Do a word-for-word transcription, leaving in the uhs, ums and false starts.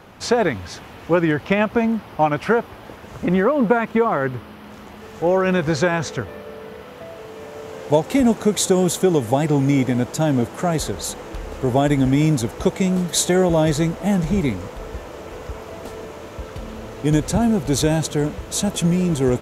Settings, whether you're camping, on a trip, in your own backyard, or in a disaster. Volcano cook stoves fill a vital need in a time of crisis, providing a means of cooking, sterilizing, and heating. In a time of disaster, such means are a